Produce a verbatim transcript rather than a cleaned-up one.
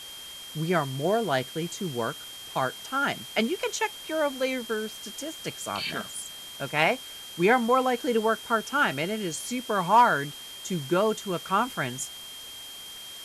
we are more likely to work part-time. And you can check Bureau of Labor statistics on sure. this, okay? We are more likely to work part-time, and it is super hard to go to a conference